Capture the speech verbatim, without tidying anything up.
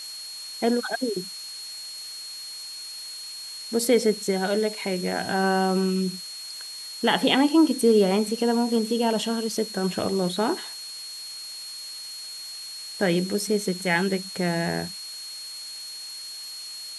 حلو قوي. بصي يا ستي هقول لك حاجه. أم... لا، في اماكن كتير، يعني انت كده ممكن تيجي على شهر ستة ان شاء الله، صح؟ طيب بصي يا ستي، عندك